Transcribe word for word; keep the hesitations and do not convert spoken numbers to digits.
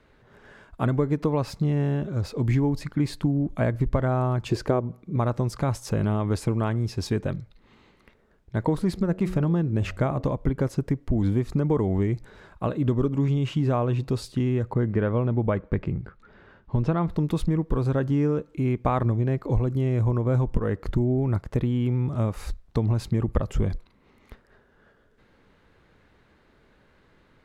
A nebo jak je to vlastně s obživou cyklistů a jak vypadá česká maratonská scéna ve srovnání se světem. Nakousli jsme taky fenomén dneška, a to aplikace typu Zwift nebo Rouvy, ale i dobrodružnější záležitosti, jako je gravel nebo bikepacking. Honza nám v tomto směru prozradil i pár novinek ohledně jeho nového projektu, na kterým v tomhle směru pracuje.